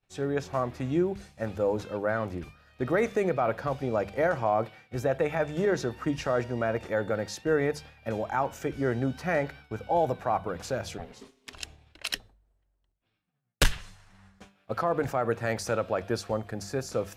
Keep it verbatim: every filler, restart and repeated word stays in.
serious harm to you and those around you. The great thing about a company like AirHog is that they have years of pre-charged pneumatic air gun experience and will outfit your new tank with all the proper accessories. A carbon fiber tank setup like this one consists of